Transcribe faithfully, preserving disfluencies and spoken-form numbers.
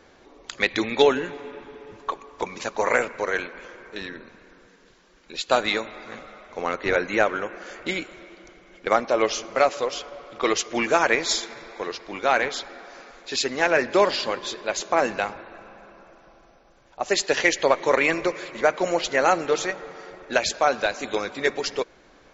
mete un gol, comienza a correr por el, el, el estadio, ¿eh? como lo que lleva el diablo, y levanta los brazos y con los pulgares, con los pulgares, se señala el dorso, la espalda. Hace este gesto, va corriendo y va como señalándose la espalda, es decir, donde tiene puesto